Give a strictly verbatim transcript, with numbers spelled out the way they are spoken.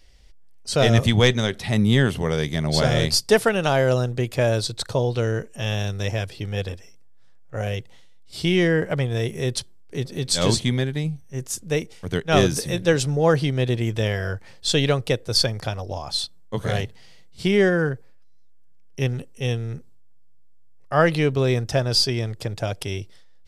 So, and if you wait another ten years, what are they going to so weigh? It's different in Ireland because it's colder and they have humidity, right? Here, I mean, they, it's it, it's no just, humidity. It's they or there no, is it, there's more humidity there, so you don't get the same kind of loss. Okay, right? Here, in in arguably in Tennessee and Kentucky,